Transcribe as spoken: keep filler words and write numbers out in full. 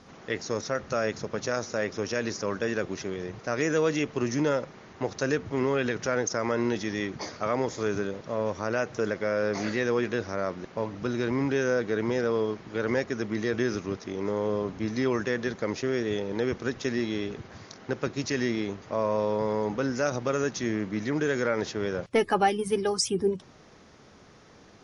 एक सौ साठ تا एक सौ पचास تا एक सौ चालीस تا ولټیج راکو شوی دی. هغې د وجې پروجونه مختلف نور الکترونیک سامانونه چې دي هغه مو سوځېدل او حالات لکه بجلی د وجې ډېر خراب دی او بل ګرمي ډېر ګرمۍ د ګرمۍ کې د بجلی ډېر ضرورت دی نو بجلی ولټیج ډېر کم شوی دی نه به فرج چلیږي نه پکې چلیږي او بل دا خبره ده چې بجلی هم ډېره ګرانه شوې ده. د قبایلي ضلعو اوسېدونکي